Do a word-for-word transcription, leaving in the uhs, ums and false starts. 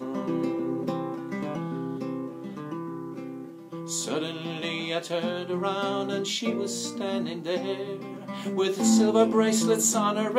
Suddenly I turned around and she was standing there with silver bracelets on her